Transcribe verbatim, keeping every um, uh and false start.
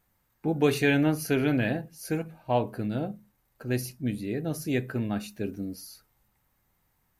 Bu başarının sırrı ne? Sırp halkını klasik müziğe nasıl yakınlaştırdınız?